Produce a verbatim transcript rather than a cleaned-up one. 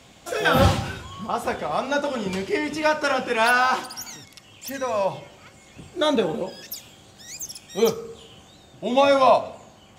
まさかあんなとこに抜け道があったなんてな。けどなんで俺を？うん、お前は